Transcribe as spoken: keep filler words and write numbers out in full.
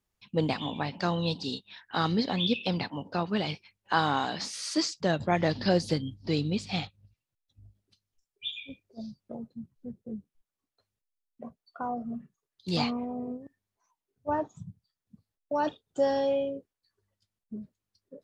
Mình đặt một vài câu nha chị. Uh, Miss Oanh giúp em đặt một câu với lại uh, sister, brother, cousin tùy Miss ha. Đặt câu hả? Dạ. Yeah. Uh, what what day